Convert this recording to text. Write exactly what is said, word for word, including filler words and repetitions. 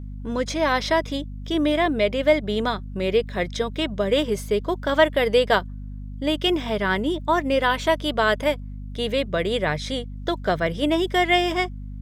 मुझे आशा थी कि मेरा मेडी-वेल बीमा मेरे खर्चों के बड़े हिस्से को कवर कर देगा, लेकिन हैरानी और निराशा की बात है कि वे बड़ी राशि तो कवर ही नहीं कर रहे हैं।